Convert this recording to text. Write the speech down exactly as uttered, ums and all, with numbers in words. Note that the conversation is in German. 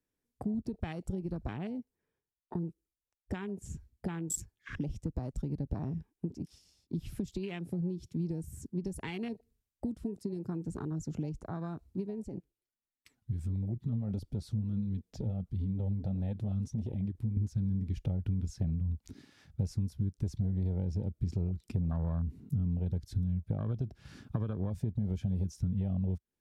gute Beiträge dabei und ganz, ganz schlechte Beiträge dabei. Und ich, ich verstehe einfach nicht, wie das, wie das eine gut funktionieren kann, das andere so schlecht. Aber wir werden sehen. Wir vermuten einmal, dass Personen mit äh, Behinderung dann nicht wahnsinnig eingebunden sind in die Gestaltung der Sendung, weil sonst wird das möglicherweise ein bisschen genauer ähm, redaktionell bearbeitet. Aber der Orf wird mir wahrscheinlich jetzt dann eher anrufen.